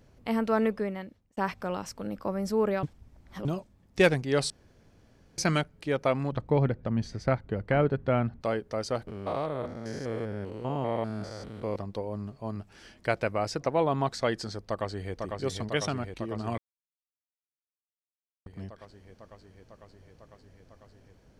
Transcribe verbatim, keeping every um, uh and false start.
Eihän tuo nykyinen sähkölasku niin kovin suuri ole. No tietenkin, jos kesämökkiä tai muuta kohdetta, missä sähköä käytetään, tai, tai sähkötuotanto on, on kätevää, se tavallaan maksaa itsensä takaisin heti. Takaisin jos on kesämökki, niin